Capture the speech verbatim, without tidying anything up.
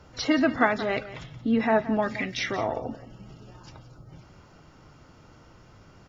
to the project, you have more control.